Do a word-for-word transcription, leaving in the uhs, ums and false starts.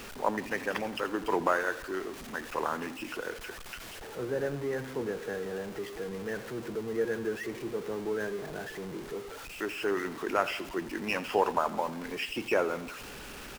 amit nekem mondták, hogy próbálják megtalálni, hogy kik lehetnek. Az er em dé es fog-e feljelentést tenni? Mert úgy tudom, hogy a rendőrség hivatalból eljárás indított. Összeülünk, hogy lássuk, hogy milyen formában és kik ellen